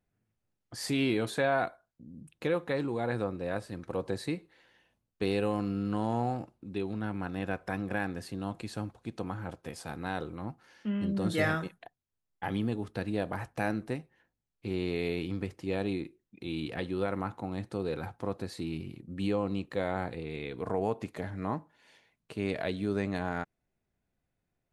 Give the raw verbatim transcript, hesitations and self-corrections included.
Sí, o sea, creo que hay lugares donde hacen prótesis, pero no de una manera tan grande, sino quizás un poquito más artesanal, ¿no? Mm, Entonces, a mí, ya. a mí me gustaría bastante eh, investigar y, y ayudar más con esto de las prótesis biónicas, eh, robóticas, ¿no? Que ayuden